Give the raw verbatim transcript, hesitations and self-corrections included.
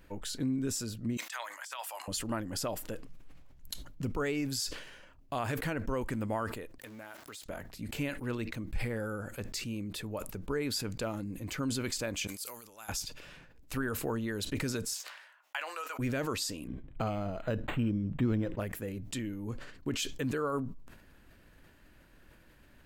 folks, and this is me telling myself, almost reminding myself that the Braves uh, have kind of broken the market in that respect. You can't really compare a team to what the Braves have done in terms of extensions over the last three or four years, because it's, I don't know that we've ever seen uh, a team doing it like they do, which, and there are